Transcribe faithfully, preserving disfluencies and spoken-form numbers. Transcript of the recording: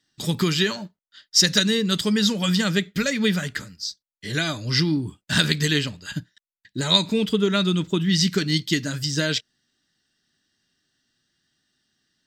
Croco géant. Cette année, notre maison revient avec Play with Icons. Et là, on joue avec des légendes. La rencontre de l'un de nos produits iconiques et d'un visage